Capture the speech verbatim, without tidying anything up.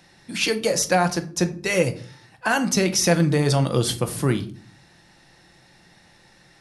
You should get started today and take seven days on us for free.